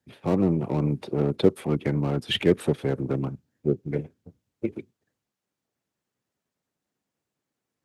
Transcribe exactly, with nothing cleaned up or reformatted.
Pfannen und, äh, Töpfe gern mal sich gelb verfärben, wenn man würzen will.